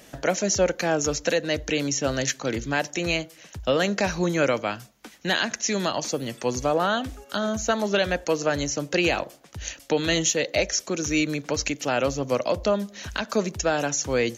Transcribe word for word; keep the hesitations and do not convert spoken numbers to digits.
profesorka zo Strednej priemyselnej školy v Martine, Lenka Huňorová. Na akciu ma osobne pozvala a samozrejme pozvanie som prijal. Po menšej exkurzii mi poskytla rozhovor o tom, ako vytvára svoje